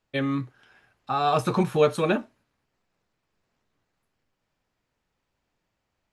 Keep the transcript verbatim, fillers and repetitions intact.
ähm, äh, aus der Komfortzone.